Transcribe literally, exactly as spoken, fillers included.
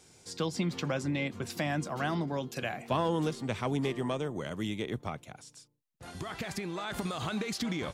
still seems to resonate with fans around the world today. Follow and listen to How We Made Your Mother wherever you get your podcasts. Broadcasting live from the Hyundai Studio.